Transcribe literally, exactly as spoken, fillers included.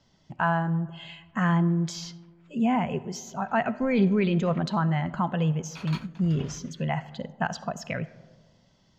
Um, and yeah, it was, I, I really, really enjoyed my time there. I can't believe it's been years since we left. That's quite scary.